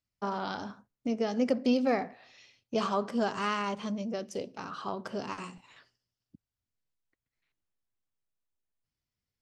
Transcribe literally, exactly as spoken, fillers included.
呃，那个那个 beaver 也好可爱，它那个嘴巴好可爱。